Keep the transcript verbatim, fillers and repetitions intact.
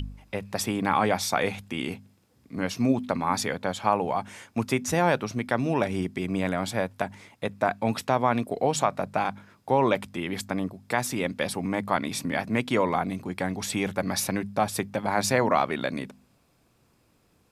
että siinä ajassa ehtii myös muuttamaan asioita, jos haluaa. Mutta sitten se ajatus, mikä mulle hiipii mieleen, on se, että, että onko tämä vaan niinku osa tätä kollektiivista niinku käsienpesun mekanismia, että mekin ollaan niinku ikään kuin siirtämässä nyt taas sitten vähän seuraaville niitä